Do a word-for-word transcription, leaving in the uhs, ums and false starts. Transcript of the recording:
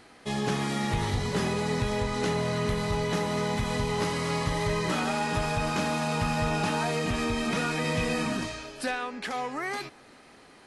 Down Corridor.